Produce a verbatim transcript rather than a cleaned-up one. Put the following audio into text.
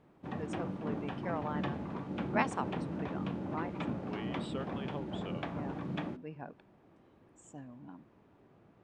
because hopefully the Carolina Grasshoppers will be gone, right? We certainly hope so. Yeah, we hope. So, um,